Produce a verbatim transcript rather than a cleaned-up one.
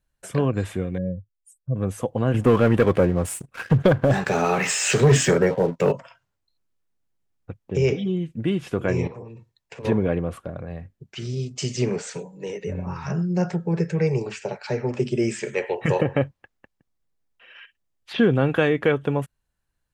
そうですよね。多分そう、同じ動画見たことあります。なんか、あれすごいですよね、ほんと。だってで、ビー、ビーチとかね、にほんと、ジムがありますからね。ビーチジムっすもんね。でも、あうん。んなとこでトレーニングしたら開放的でいいっすよね、ほんと。週何回通ってます？